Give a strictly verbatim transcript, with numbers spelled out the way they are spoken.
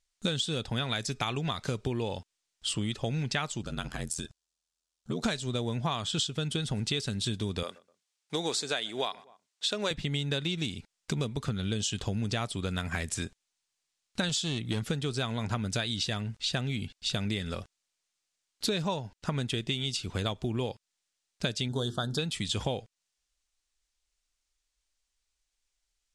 认识了同样来自达鲁马克部落，属于头目家族的男孩子。卢凯族的文化是十分遵从阶层制度的，如果是在以往，身为平民的莉莉根本不可能认识头目家族的男孩子，但是缘分就这样让他们在异乡相遇相恋了。最后他们决定一起回到部落，在经过一番争取之后，